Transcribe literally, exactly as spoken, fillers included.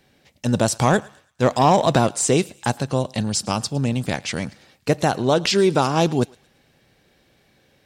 And the best part? They're all about safe, ethical, and responsible manufacturing. Get that luxury vibe with